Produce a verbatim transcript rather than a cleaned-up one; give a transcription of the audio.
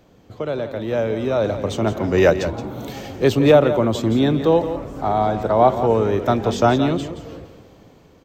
Mejora la calidad de vida de las personas con V I H. Es un día de reconocimiento al trabajo de tantos años